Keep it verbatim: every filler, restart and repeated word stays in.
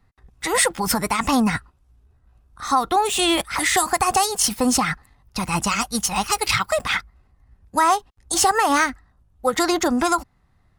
真是不错的搭配呢。好东西还是要和大家一起分享，叫大家一起来开个茶会吧。喂，小美啊，我这里准备了